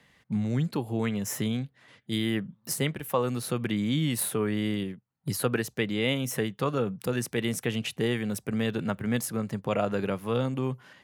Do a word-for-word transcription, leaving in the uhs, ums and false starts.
muito ruim, assim, e sempre falando sobre isso e e sobre a experiência e toda toda a experiência que a gente teve nas primeira na primeira e segunda temporada gravando,